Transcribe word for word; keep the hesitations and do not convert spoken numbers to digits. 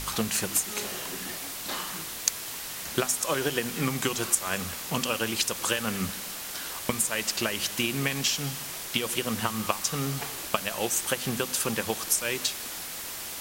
achtundvierzig. Lasst eure Lenden umgürtet sein und eure Lichter brennen und seid gleich den Menschen, die auf ihren Herrn warten, wann er aufbrechen wird von der Hochzeit,